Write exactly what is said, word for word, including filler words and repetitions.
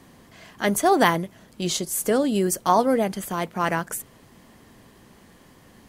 Until then, you should still use all rodenticide products